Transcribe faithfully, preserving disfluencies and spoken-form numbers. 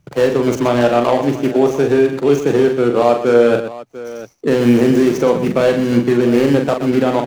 Erkältung ist man ja dann auch nicht die große Hil- größte Hilfe, gerade äh, in Hinsicht auf die beiden Pyrenäen-Etappen, die da noch